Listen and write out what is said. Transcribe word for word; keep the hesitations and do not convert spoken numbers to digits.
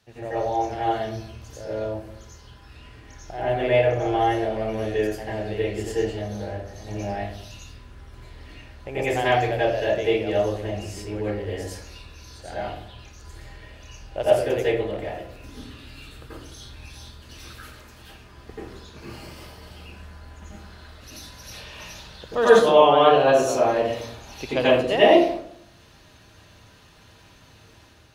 for a long time, so I finally made up my mind that what I'm going to do is kind of a big decision, but anyway. I think it's time to cut that big yellow thing and see what it is. So, let's go take a look at it. First of all, why did I decide to cut it today?